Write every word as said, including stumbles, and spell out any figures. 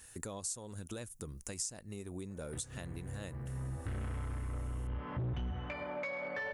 The garçon had left them. They sat near the windows, hand in hand.